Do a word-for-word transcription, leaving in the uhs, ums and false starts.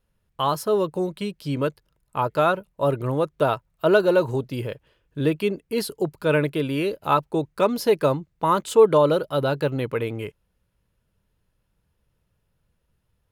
आसवकों की कीमत, आकार और गुणवत्ता अलग अलग होती है, लेकिन इस उपकरण के लिए आपको कम से कम पाँच सौ डॉलर अदा करने पड़ेंगे।